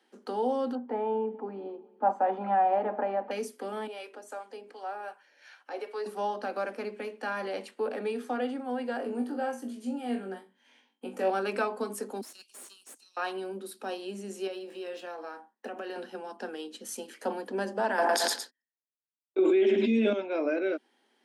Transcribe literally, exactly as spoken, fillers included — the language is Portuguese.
todo o tempo e passagem aérea pra ir até a Espanha, aí passar um tempo lá, aí depois volta, agora eu quero ir pra Itália. É tipo, é meio fora de mão e ga- e muito gasto de dinheiro, né? Então é legal quando você consegue se instalar em um dos países e aí viajar lá, trabalhando remotamente, assim, fica muito mais barato. Eu vejo que uma galera